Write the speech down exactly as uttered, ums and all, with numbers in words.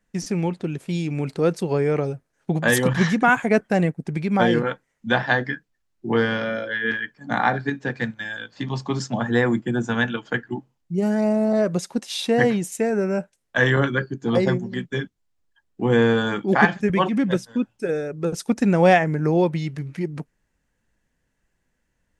كيس المولتو اللي فيه مولتوات صغيرة ده. وكنت- بس ايوه. كنت بتجيب معاه حاجات تانية، كنت بتجيب معاه ايه؟ ايوه ده حاجه. وكان عارف انت كان في بسكوت اسمه اهلاوي كده زمان لو فاكره. يا بسكوت الشاي فاكر. السادة ده. ايوه ده كنت بحبه ايوه. جدا. وعارف وكنت انت برضه بتجيب كان. البسكوت، آه، بسكوت النواعم اللي هو بي بي بي